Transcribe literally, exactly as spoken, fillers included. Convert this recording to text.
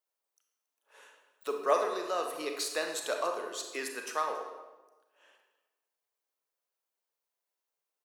The brotherly love he extends to others is the trowel.